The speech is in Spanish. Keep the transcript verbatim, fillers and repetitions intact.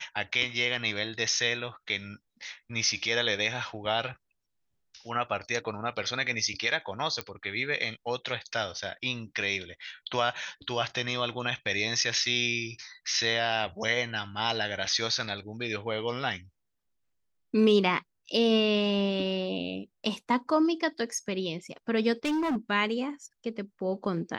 a qué llega a nivel de celos que n- ni siquiera le deja jugar una partida con una persona que ni siquiera conoce porque vive en otro estado. O sea, increíble. ¿Tú, ha- tú has tenido alguna experiencia así, sea buena, mala, graciosa en algún videojuego online? Mira, eh, está cómica tu experiencia, pero yo tengo varias que te puedo contar.